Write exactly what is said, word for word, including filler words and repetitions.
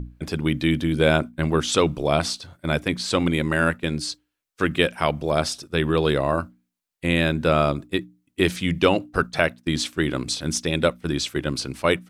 we do do that, and we're so blessed. And I think so many Americans forget how blessed they really are. And um, it, if you don't protect these freedoms and stand up for these freedoms and fight for